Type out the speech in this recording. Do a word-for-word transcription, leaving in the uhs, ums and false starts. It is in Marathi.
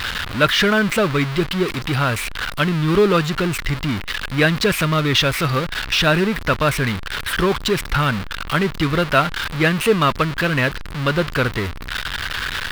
लक्षणांचा वैद्यकीय इतिहास आणि न्यूरोलॉजिकल स्थिती यांच्या समावेशासह शारीरिक तपासणी, स्ट्रोकचे स्थान आणि तीव्रता यांचे मापन करण्यात मदत करते.